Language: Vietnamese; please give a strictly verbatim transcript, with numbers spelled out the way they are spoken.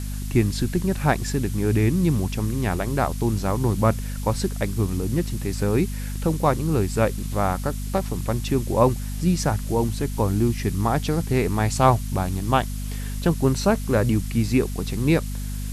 Thiền sư Thích Nhất Hạnh sẽ được nhớ đến như một trong những nhà lãnh đạo tôn giáo nổi bật, có sức ảnh hưởng lớn nhất trên thế giới. Thông qua những lời dạy và các tác phẩm văn chương của ông, di sản của ông sẽ còn lưu truyền mãi cho các thế hệ mai sau, bà nhấn mạnh. Trong cuốn sách là Điều kỳ diệu của chánh niệm,